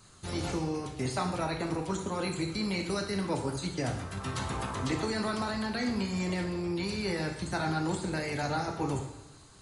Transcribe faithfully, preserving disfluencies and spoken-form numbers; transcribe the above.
Fito Desambra iraika amby roapolo sy roa arivo ety ny aloha teny mbaovaotsika. Le toy androany maraina indray ny eny amin'ny fitarana nosy ilay raharaha Apollo.